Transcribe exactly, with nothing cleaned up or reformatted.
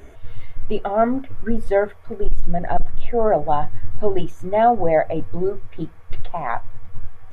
The armed reserve policemen of Kerala Police now wear a blue peaked cap.